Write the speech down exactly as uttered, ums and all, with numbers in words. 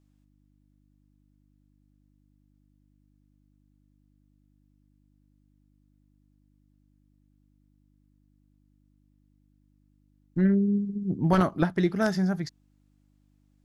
Mm, bueno, las películas de ciencia ficción